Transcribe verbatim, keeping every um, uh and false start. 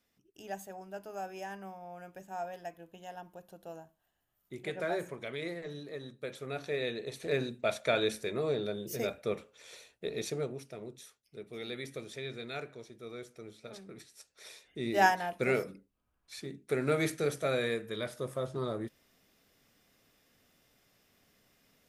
Y la segunda todavía no, no he empezado a verla, creo que ya la han puesto todas. ¿Y qué Lo que tal es? pasa, Porque a mí el, el personaje, el, este, el Pascal este, ¿no? El, el- el sí. actor, e- ese me gusta mucho, eh, porque le he visto en series de narcos y todo esto, no sé si las he Mm. visto. Y, Ya, Narcos. pero sí, pero no he visto esta de, de Last of Us, no la he visto.